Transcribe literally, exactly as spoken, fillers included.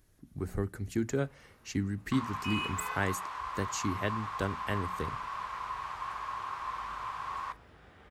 With her computer, she repeatedly emphasized that she hadn't done anything.